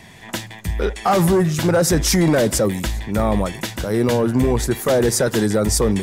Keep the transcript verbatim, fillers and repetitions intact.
Well, average, me I say three nights a week, normally. Because you know, it's mostly Friday, Saturdays and Sunday.